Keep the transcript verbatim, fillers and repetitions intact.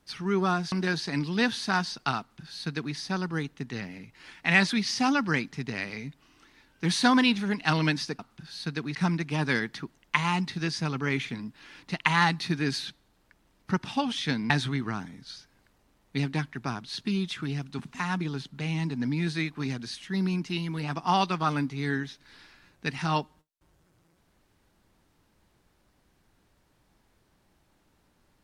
through us and lifts us up so that we celebrate the day. And as we celebrate today, there's so many different elements that so that we come together to add to the celebration, to add to this propulsion as we rise. We have Doctor Bob's speech, we have the fabulous band and the music, we have the streaming team, we have all the volunteers that help.